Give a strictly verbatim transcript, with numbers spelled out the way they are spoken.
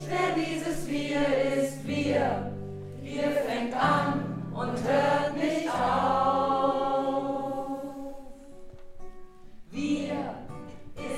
Wer dieses Wir ist Wir. Wir fängt an und hört nicht auf.